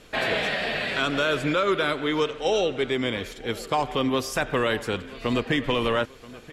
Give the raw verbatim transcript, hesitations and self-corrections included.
And there's no doubt we would all be diminished if Scotland was separated from the people of the rest.